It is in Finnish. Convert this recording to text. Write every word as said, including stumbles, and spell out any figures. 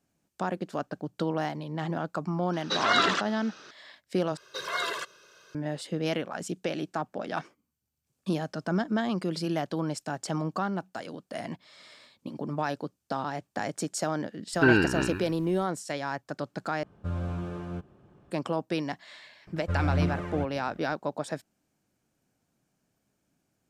parikymmentä vuotta kun tulee, niin nähnyt aika monen valmentajan filosofiaa, myös hyvin erilaisia pelitapoja. Ja tota, mä, mä en kyllä silleen tunnista, että se mun kannattajuuteen niin kuin vaikuttaa, että, että sit se on, se on mm. ehkä sellaisia pieniä nyansseja, että totta kai Kloppin vetämä Liverpool ja, ja koko se